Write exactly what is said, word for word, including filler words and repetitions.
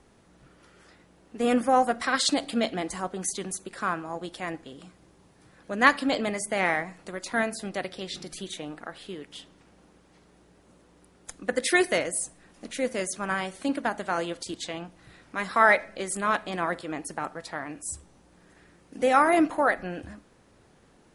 They involve a passionate commitment to helping students become all we can be. When that commitment is there, the returns from dedication to teaching are huge. But the truth is, the truth is, when I think about the value of teaching, my heart is not in arguments about returns. They are important,